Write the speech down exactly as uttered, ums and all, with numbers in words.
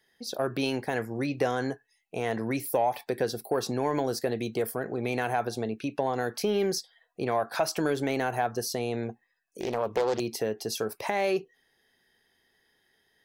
are being kind of redone and rethought because, of course, normal is going to be different. We may not have as many people on our teams. You know, our customers may not have the same, you know, ability to to sort of pay.